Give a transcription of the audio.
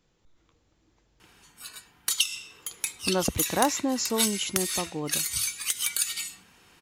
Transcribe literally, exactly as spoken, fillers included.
У нас прекрасная солнечная погода.